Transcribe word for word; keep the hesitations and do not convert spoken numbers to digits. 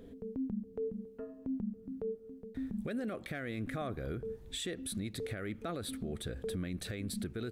When they're not carrying cargo, ships need to carry ballast water to maintain stability